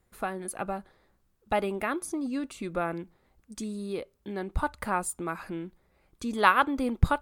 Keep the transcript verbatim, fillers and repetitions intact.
gefallen ist, aber bei den ganzen YouTubern, die einen Podcast machen, die laden den Podcast